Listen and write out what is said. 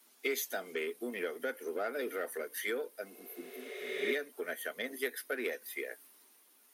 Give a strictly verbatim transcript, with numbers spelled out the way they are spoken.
És també un lloc de trobada i reflexió en què confluïen coneixements i experiències.